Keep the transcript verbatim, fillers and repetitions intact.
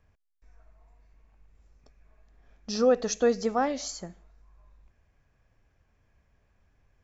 джой ты что издеваешься